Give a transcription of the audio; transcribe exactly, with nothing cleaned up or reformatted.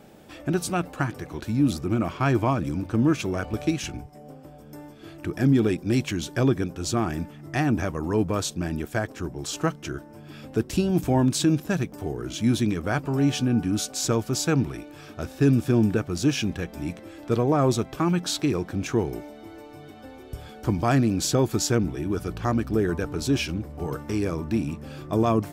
and it's not practical to use them in a high-volume commercial application. To emulate nature's elegant design and have a robust manufacturable structure, the team formed synthetic pores using evaporation-induced self-assembly, a thin-film deposition technique that allows atomic scale control. Combining self-assembly with atomic layer deposition, or A L D, allowed